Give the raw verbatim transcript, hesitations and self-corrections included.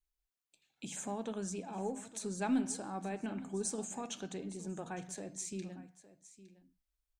Ich fordere Sie auf, zusammenzuarbeiten und größere Fortschritte in diesem Bereich zu erzielen.